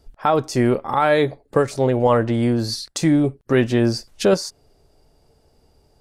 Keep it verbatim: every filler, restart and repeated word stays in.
how to. I personally wanted to use two bridges, just